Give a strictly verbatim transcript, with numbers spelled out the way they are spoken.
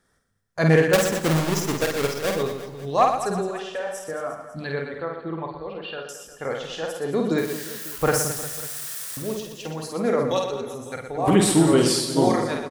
Американские коммунисты так и рассказывают. В лавце было счастье, наверняка в тюрмах тоже счастье. Короче, счастье. Люди мучать чомусь, вони працюють за зарплату, в лісу десь.